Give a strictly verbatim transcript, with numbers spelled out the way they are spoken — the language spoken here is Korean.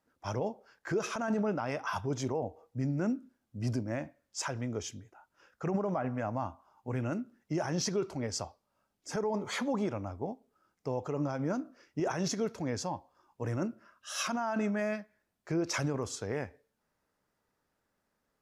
바로 그 하나님을 나의 아버지로 믿는 믿음의 삶인 것입니다. 그러므로 말미암아 우리는 이 안식을 통해서 새로운 회복이 일어나고, 또 그런가 하면 이 안식을 통해서 우리는 하나님의 그 자녀로서의